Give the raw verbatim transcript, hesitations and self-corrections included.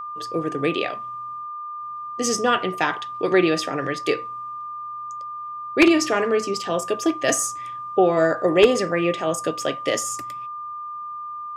over the radio. This is not, in fact, what radio astronomers do. Radio astronomers use telescopes like this, or arrays of radio telescopes like this,